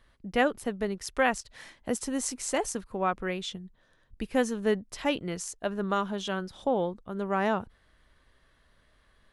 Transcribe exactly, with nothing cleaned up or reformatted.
Doubts have been expressed as to the success of cooperation because of the tightness of the Mahajan's hold on the Ryot.